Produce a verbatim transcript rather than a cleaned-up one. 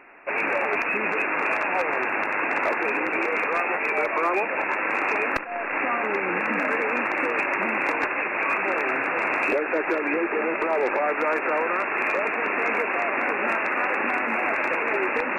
Delta Charlie eight, Bravo, five nine, Tower.